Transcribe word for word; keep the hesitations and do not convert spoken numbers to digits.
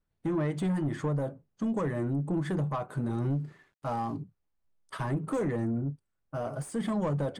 因为就像你说的，中国人共事的话，可能啊、呃、谈个人呃私生活的